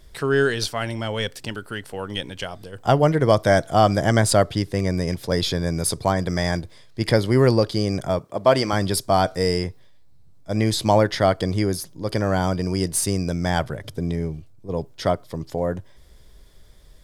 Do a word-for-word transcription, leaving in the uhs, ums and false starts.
career is finding my way up to Kimber Creek Ford and getting a job there. I wondered about that, um, the M S R P thing and the inflation and the supply and demand, because we were looking, uh, a buddy of mine just bought a a new smaller truck, and he was looking around, and we had seen the Maverick, the new little truck from Ford.